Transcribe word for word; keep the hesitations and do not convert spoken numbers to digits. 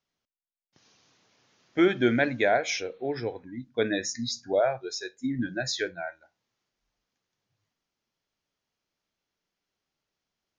Peu de Malgaches aujourd'hui connaissent l'histoire de cet hymne national.